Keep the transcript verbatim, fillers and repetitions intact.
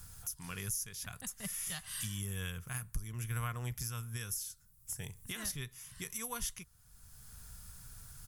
mereço ser chato. E uh, ah, podíamos gravar um episódio desses. Sim. Eu, é. acho que, eu, eu acho que